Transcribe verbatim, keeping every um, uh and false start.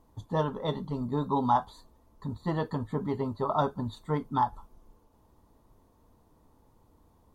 Instead of editing Google Maps, consider contributing to OpenStreetMap.